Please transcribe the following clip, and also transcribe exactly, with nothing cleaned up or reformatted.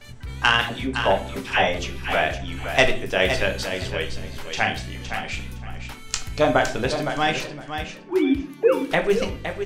and you've got your page where you edit the data, so to speak, change the information. Going back to the list information, everything, everything.